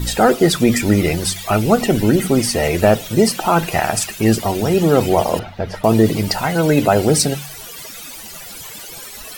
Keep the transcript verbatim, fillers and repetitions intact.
To start this week's readings, I want to briefly say that this podcast is a labor of love that's funded entirely by listeners.